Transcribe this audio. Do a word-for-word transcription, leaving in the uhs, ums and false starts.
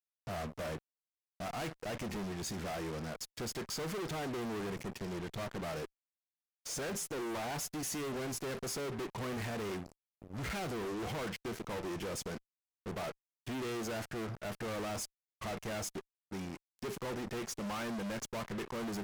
Uh, but uh, I, I continue to see value in that statistic. So for the time being, we're going to continue to talk about it. Since the last D C A Wednesday episode, Bitcoin had a rather large difficulty adjustment. About two days after after our last podcast, the difficulty it takes to mine the next block of Bitcoin has